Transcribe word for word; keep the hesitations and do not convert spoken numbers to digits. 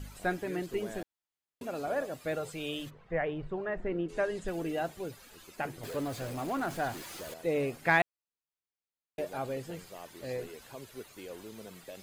constantemente inseguridad para la verga, pero si te hizo una escenita de inseguridad, pues tampoco no seas mamona, o sea, te cae a veces eh,